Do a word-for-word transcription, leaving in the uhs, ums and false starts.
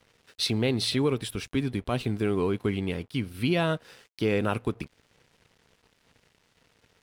σημαίνει σίγουρα ότι στο σπίτι του υπάρχει ενδοοικογενειακή βία και ναρκωτικά.